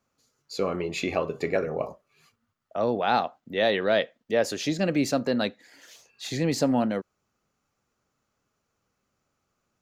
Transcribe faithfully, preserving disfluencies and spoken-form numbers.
So, I mean, she held it together well. Oh, wow. Yeah, you're right. Yeah. So she's going to be something like, she's going to be someone to